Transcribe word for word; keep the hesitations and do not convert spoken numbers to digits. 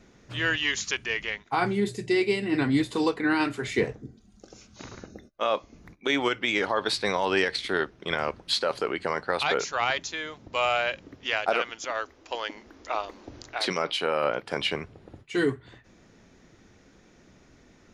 You're used to digging. I'm used to digging, and I'm used to looking around for shit. Uh, we would be harvesting all the extra, you know, stuff that we come across. I but try to, but yeah, diamonds are pulling um, too much uh, attention. True.